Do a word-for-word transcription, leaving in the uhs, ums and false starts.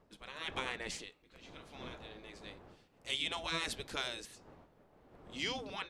But I ain't buying that shit because you're gonna phone out there the next day. And you know why? It's because you want